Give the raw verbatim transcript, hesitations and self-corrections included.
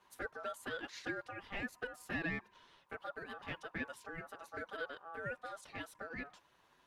The safe shelter has been set up for people impacted by the storms that has broken Northwest Hesperid.